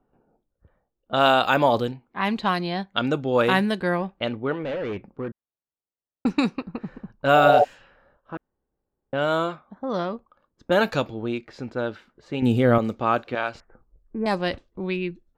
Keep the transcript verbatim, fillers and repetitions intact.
Uh, I'm Alden. I'm Tanya. I'm the boy. I'm the girl. And we're married. We're. uh, hi. Uh, Hello. It's been a couple weeks since I've seen you here on the podcast. Yeah, but we